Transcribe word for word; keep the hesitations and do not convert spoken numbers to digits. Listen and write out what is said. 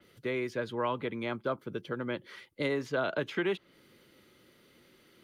days as we're all getting amped up for the tournament is uh, a tradition